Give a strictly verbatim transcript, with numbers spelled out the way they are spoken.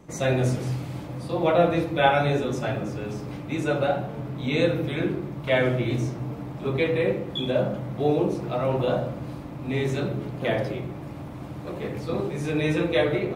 Sinuses. So what are these paranasal sinuses? These are the air-filled cavities located in the bones around the nasal cavity. Okay, so this is a nasal cavity.